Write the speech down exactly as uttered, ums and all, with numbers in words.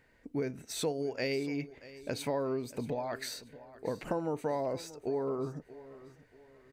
with Sol A as far as the blocks, or Permafrost, or